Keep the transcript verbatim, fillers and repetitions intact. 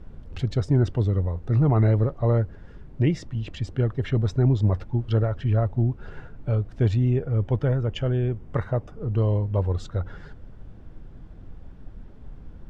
předčasně nezpozoroval. Tenhle manévr ale nejspíš přispěl ke všeobecnému zmatku v řadách křižáků, kteří poté začali prchat do Bavorska.